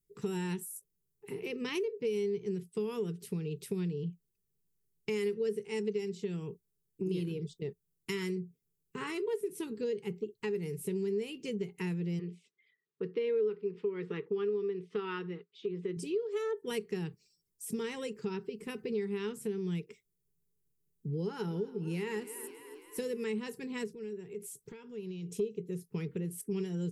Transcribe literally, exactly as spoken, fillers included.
class. It might have been in the fall of twenty twenty. And it was evidential mediumship. Yeah. And I wasn't so good at the evidence. And when they did the evidence, what they were looking for is like one woman saw that she said, do you have like a smiley coffee cup in your house? And I'm like, whoa, yes. So that my husband has one of the, it's probably an antique at this point, but it's one of those